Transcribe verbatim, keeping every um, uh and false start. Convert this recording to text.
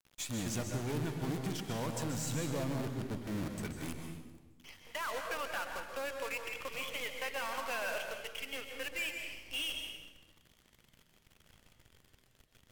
je zapravo jedna politička ocena svega onoga što Topina tvrdi. Da, upravo tako. To je političko mišljenje svega onoga što se čini u Srbiji i